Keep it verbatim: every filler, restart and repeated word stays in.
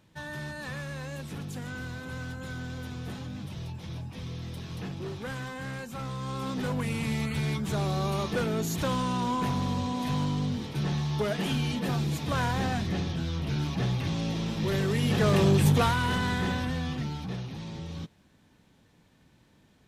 Rise on the wings of the storm, where eagles fly, where eagles fly.